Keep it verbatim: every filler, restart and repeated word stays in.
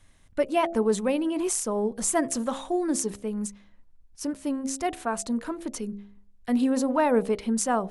But yet there was reigning in his soul a sense of the wholeness of things, something steadfast and comforting, and he was aware of it himself.